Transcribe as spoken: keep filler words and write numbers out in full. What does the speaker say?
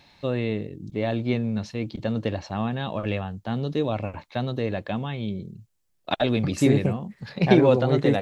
de, de alguien, no sé, quitándote la sábana o levantándote o arrastrándote de la cama y algo Sí, invisible, ¿no? Y algo como muy botándote la